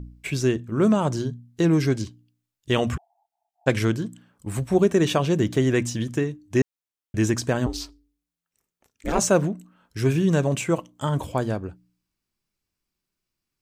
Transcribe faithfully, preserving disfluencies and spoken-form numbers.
diffusés le mardi et le jeudi. Et en plus, chaque jeudi, vous pourrez télécharger des cahiers d'activités, des, des expériences. Grâce à vous, je vis une aventure incroyable.